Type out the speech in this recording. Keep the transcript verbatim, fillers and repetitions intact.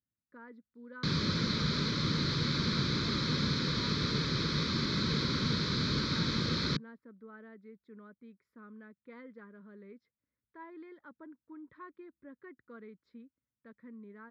काज पूरा अपना सब द्वारा जे चुनौतीक सामना कयल जा रहल अछि ताहि लेल अपन कुण्ठाके प्रकट करैत छी तखन निराश